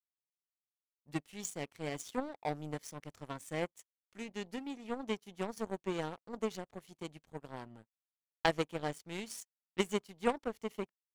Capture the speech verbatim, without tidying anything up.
Depuis sa création, en mille neuf cent quatre-vingt-sept, plus de deux millions d'étudiants européens ont déjà profité du programme. Avec Erasmus, les étudiants peuvent effectuer